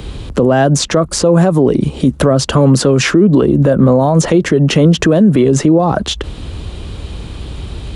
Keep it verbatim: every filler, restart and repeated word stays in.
The lad struck so heavily, he thrust home so shrewdly, that Milon's hatred changed to envy as he watched.